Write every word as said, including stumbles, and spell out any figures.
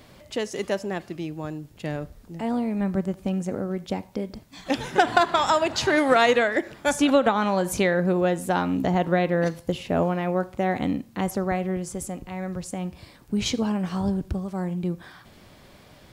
Just, it doesn't have to be one joke. No. I only remember the things that were rejected. I'm a true writer. Steve O'Donnell is here, who was um, the head writer of the show when I worked there. And as a writer's assistant, I remember saying, we should go out on Hollywood Boulevard and do